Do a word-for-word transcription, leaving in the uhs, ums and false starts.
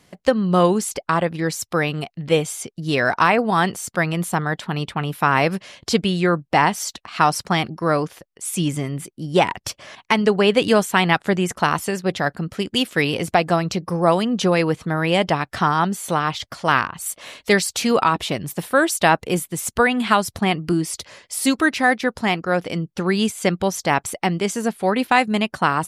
the most out of your spring this year. I want spring and summer twenty twenty-five to be your best houseplant growth seasons yet. And the way that you'll sign up for these classes, which are completely free, is by going to growingjoywithmaria.com slash class. There's two options. The first up is the Spring Houseplant Boost. Supercharge your plant growth in three simple steps. And this is a forty-five minute class